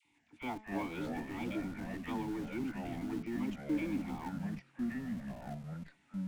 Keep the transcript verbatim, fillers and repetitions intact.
The fact was that I didn't think a fellow with uniform would do much good anyhow.